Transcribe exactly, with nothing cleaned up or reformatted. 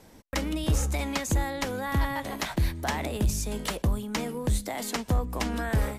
Aprendiste ni a saludar. Parece que hoy me gustas un poco más.